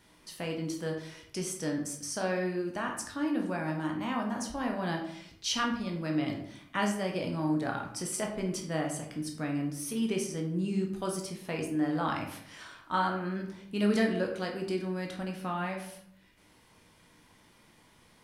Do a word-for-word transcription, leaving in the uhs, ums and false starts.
fade into the distance. So that's kind of where I'm at now, and that's why I want to champion women as they're getting older to step into their second spring and see this as a new positive phase in their life. Um, you know, we don't look like we did when we were twenty-five.